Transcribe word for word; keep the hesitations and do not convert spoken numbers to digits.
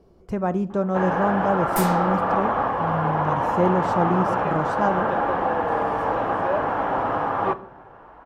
Este barítono de ronda, vecino nuestro, Marcelo Solís Rosado,